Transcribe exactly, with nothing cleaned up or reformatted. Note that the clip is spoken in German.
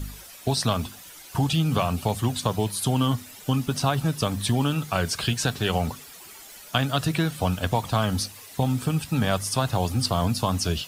Russland. Putin warnt vor Flugverbotszone und bezeichnet Sanktionen als Kriegserklärung. Ein Artikel von Epoch Times vom fünften März zweitausendzweiundzwanzig.